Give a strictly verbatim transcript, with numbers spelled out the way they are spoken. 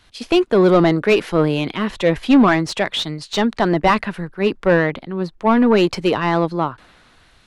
She thanked the little men gratefully, and after a few more instructions, jumped on the back of her great bird and was borne away to the Isle of Loch.